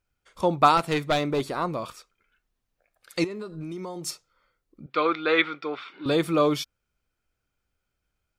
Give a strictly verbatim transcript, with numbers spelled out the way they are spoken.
gewoon baat heeft bij een beetje aandacht. Ik denk dat niemand doodlevend of levenloos